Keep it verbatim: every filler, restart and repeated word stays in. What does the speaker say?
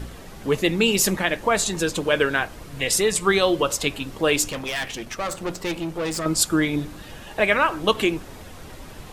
within me some kind of questions as to whether or not this is real, what's taking place, can we actually trust what's taking place on screen? And again, I'm not looking